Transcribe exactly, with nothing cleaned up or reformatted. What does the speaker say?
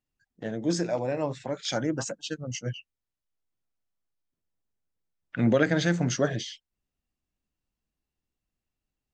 يعني الجزء الاولاني انا ما اتفرجتش عليه، بس انا شايفه مش وحش. انا بقول لك انا شايفه مش وحش.